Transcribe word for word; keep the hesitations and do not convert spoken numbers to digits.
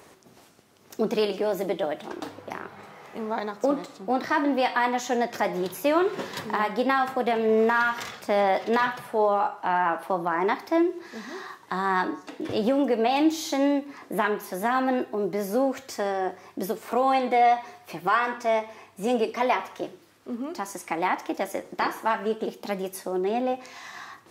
und religiöse Bedeutung. Ja. Im und, und haben wir eine schöne Tradition, mhm. äh, genau vor dem Nacht, äh, Nacht vor, äh, vor Weihnachten. Mhm. Äh, junge Menschen sammeln zusammen und besucht, äh, besucht Freunde, Verwandte, singen Kalyatki. Mhm. Das ist Kalyatki, das, ist, das war wirklich traditionelle